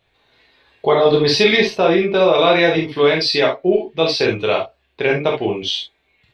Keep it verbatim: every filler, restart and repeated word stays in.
Quan el domicili està dintre de l'àrea d'influència u del centre: trenta punts.